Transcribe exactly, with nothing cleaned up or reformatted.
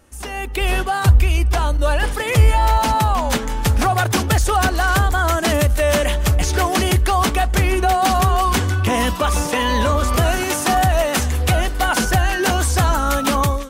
Sé que va quitando el frío, robarte un beso al amanecer es lo único que pido. Que pasen los meses, que pasen los años.